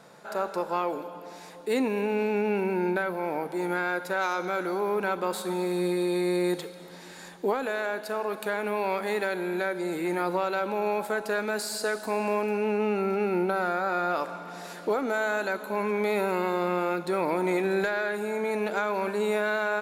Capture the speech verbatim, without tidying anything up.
تطغوا إنه بما تعملون بصير ولا تركنوا إلى الذين ظلموا فتمسكم النار وما لكم من دون الله من أولياء